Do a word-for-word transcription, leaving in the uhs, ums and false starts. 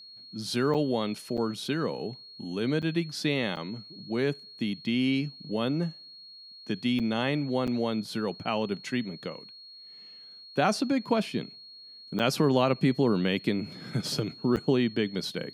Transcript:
zero one four zero limited exam with the D one, the D nine one one zero palliative treatment code? That's a big question. And that's where a lot of people are making some really big mistakes.